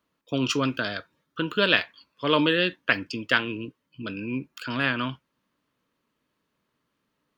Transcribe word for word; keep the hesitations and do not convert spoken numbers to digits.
คงชวนแต่เพื่อนๆแหละเพราะเราไม่ได้แต่งจริงจังเหมือนครั้งแรกเนาะ